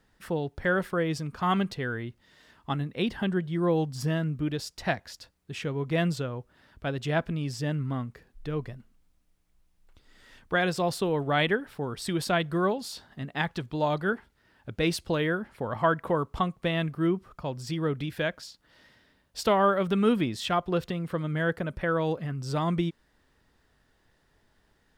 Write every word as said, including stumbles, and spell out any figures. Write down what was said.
full paraphrase and commentary on an eight hundred year old Zen Buddhist text, the Shobogenzo, by the Japanese Zen monk Dogen. Brad is also a writer for Suicide Girls, an active blogger, a bass player for a hardcore punk band group called Zero Defects, star of the movies Shoplifting from American Apparel and Zombie.